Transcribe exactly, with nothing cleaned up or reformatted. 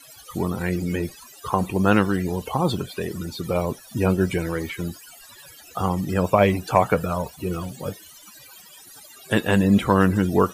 when I make complimentary or positive statements about younger generation. Um, you know, if I talk about, you know, like an, an intern who's worked